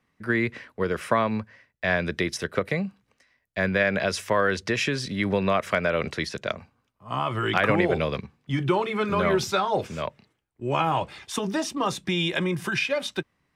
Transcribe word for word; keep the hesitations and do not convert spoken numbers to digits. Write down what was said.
agree where they're from, and the dates they're cooking. And then as far as dishes, you will not find that out until you sit down. Ah, very cool. I don't even know them. You don't even know no. yourself? No. Wow. So this must be, I mean, for chefs to